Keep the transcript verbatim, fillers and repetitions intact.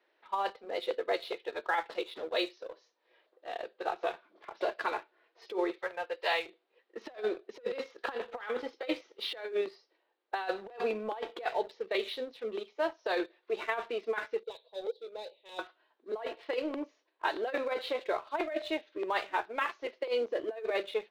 hard to measure the redshift of a gravitational wave source, uh, but that's a perhaps a kind of story for another day. So, so this kind of parameter space shows um, where we might get observations from LISA. So we have these massive black holes. We might have light things at low redshift or at high redshift. We might have massive things at low redshift